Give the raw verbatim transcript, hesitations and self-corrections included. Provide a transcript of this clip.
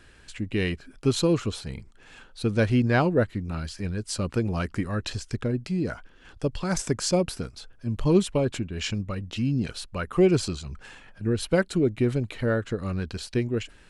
Mister Gate the social scene, so that he now recognized in it something like the artistic idea, the plastic substance imposed by tradition, by genius, by criticism, in respect to a given character on a distinguished